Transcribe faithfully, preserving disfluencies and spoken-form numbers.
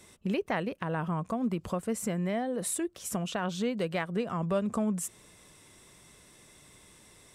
Il est allé à la rencontre des professionnels, ceux qui sont chargés de garder en bonne condition